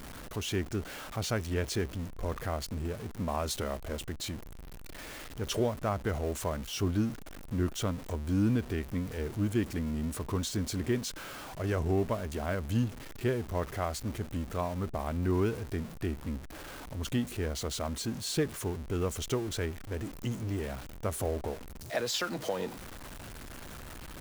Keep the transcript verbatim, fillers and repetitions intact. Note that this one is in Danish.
projektet har sagt ja til at give podcasten her et meget større perspektiv. Jeg tror, der er behov for en solid, nøgtern og vidende dækning af udviklingen inden for kunstig intelligens, og jeg håber, at jeg og vi her i podcasten kan bidrage med bare noget af den dækning. Og måske kan jeg så samtidig selv få en bedre forståelse af, hvad det egentlig er, der foregår. At a certain point,